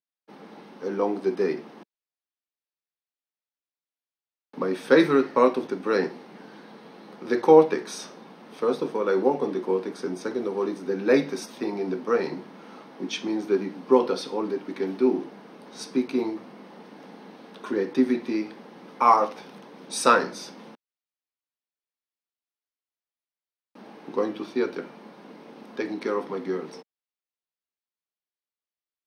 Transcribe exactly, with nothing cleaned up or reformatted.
along the day. My favorite part of the brain, the cortex. First of all, I work on the cortex, and second of all, it's the latest thing in the brain, which means that it brought us all that we can do. Speaking, creativity, art, science. Going to theater, taking care of my girls.